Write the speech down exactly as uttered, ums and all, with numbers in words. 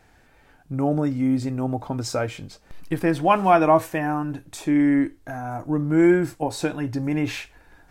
normally use in normal conversations. If there's one way that I've found to uh, remove or certainly diminish